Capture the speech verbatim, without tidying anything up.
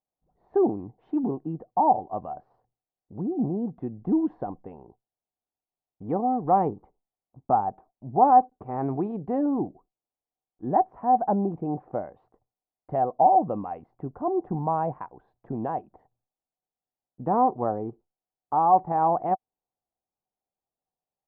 Soon she will eat all of us. We need to do something." "You're right. But what can we do?" "Let's have a meeting first. Tell all the mice to come to my house tonight." "Don't worry. I'll tell everyone."